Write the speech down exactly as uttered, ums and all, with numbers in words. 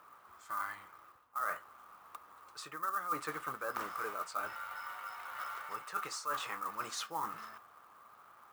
Fine. Alright. So do you remember how he took it from the bed and he put it outside? Well, he took his sledgehammer and when he swung,